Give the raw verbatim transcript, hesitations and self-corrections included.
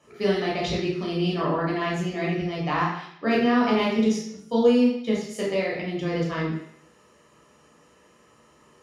feeling like I should be cleaning or organizing or anything like that right now, and I could just fully just sit there and enjoy the time.